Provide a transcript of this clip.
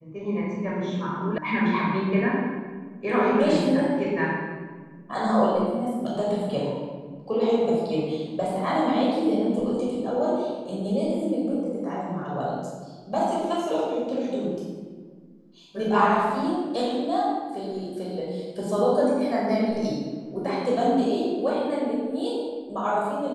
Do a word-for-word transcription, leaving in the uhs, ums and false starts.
تنتهي نتيجة مش معقولة، احنا مش حابين كده. ايه رأيك في ماشي، في ناس. التفكير ده؟ انا هقول لك في ناس ده تفكيرها، كل واحد بتفكيره. بس انا معاكي زي ما انت قلتي في الاول، ان لازم البنت تتعامل مع الولد، بس في نفس الوقت نحط له حدود. نبقى بالظبط. عارفين احنا في ال... في ال... في الصداقه دي احنا بنعمل ايه، وتحت بند ايه، واحنا الاتنين معرفين